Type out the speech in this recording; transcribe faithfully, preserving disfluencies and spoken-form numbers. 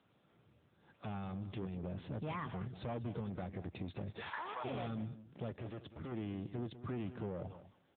um, doing this at yeah. this point. So I'll be going back every Tuesday. Um, like, because it's pretty, it was pretty cool.